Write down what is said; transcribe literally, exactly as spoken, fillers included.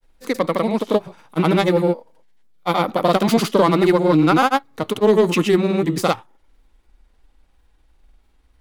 потому что она его, а, потому что она его на, которую учили ему небеса.